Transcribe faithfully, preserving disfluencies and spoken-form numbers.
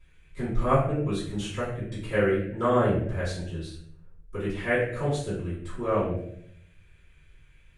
compartment was constructed to carry nine passengers, but it had constantly twelve.